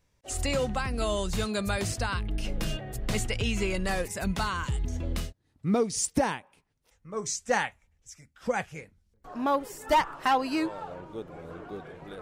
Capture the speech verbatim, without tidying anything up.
Steel Bangles, younger Mo Stack, Mister Easy and Notes and Bad. Mo Stack, Mo Stack, let's get cracking. Mo Stack, how are you? Oh, I'm good, man. I'm good. I'm blessed.